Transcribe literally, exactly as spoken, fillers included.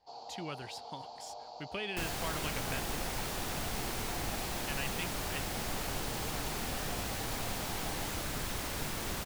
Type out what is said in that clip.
two other songs. We played it as part of like a festival. And I think... I,